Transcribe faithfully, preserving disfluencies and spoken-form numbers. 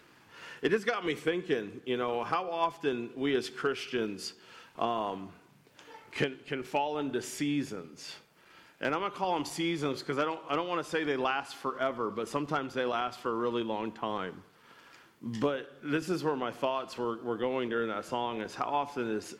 It just got me thinking, you know, how often we as Christians um, can can fall into seasons. And I'm going to call them seasons because I don't I don't want to say they last forever, but sometimes they last for a really long time. But this is where my thoughts were, were going during that song, is how often is